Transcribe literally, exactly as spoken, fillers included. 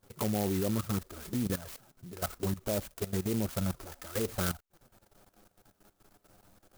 de cómo vivamos nuestras vidas, de las vueltas que le demos a nuestras cabezas,